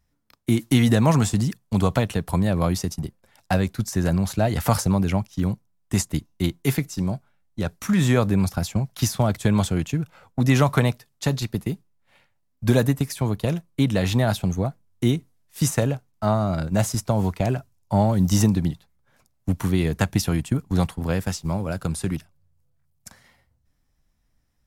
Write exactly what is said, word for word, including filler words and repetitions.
Et évidemment, je me suis dit, on ne doit pas être les premiers à avoir eu cette idée. Avec toutes ces annonces-là, il y a forcément des gens qui ont testé. Et effectivement, il y a plusieurs démonstrations qui sont actuellement sur YouTube où des gens connectent ChatGPT, de la détection vocale et de la génération de voix et ficellent un assistant vocal en une dizaine de minutes. Vous pouvez taper sur YouTube, vous en trouverez facilement, voilà, comme celui-là.